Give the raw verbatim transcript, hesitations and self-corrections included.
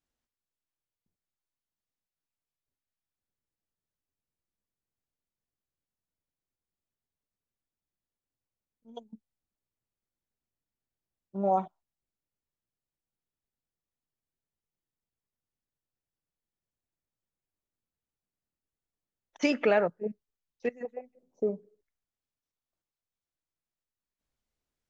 Mm. Buah. Sí, claro, sí. Sí, sí, sí. Sí.